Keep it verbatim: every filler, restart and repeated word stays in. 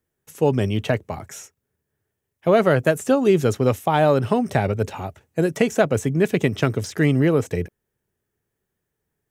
full menu checkbox. However, that still leaves us with a File and Home tab at the top, and it takes up a significant chunk of screen real estate.